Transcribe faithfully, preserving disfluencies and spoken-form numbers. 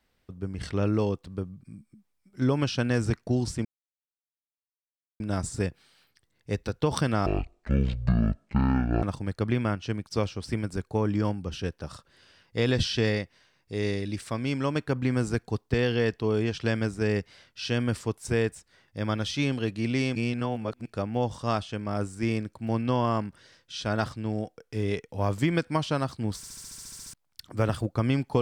במכללות, ב... לא משנה איזה קורסים נעשה. את התוכן הטוב ביותר אנחנו מקבלים מאנשי מקצוע שעושים את זה כל יום בשטח. אלה שלפעמים לא מקבלים איזה כותרת או יש להם איזה שם מפוצץ, הם אנשים רגילים, הנה כמוך שמאזין, כמו נועם, שאנחנו אה, אוהבים את מה שאנחנו עושים, ואנחנו קמים כל